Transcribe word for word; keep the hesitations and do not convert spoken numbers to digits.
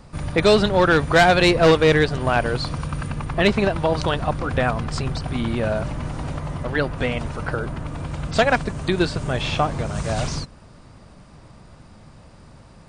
It goes in order of gravity, elevators, and ladders. Anything that involves going up or down seems to be uh, a real bane for Kurt. So I'm gonna have to do this with my shotgun, I guess.